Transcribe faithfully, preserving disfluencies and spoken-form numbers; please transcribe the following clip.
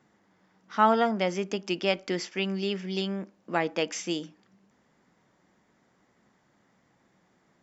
how long does it take to get to Springleaf Link by taxi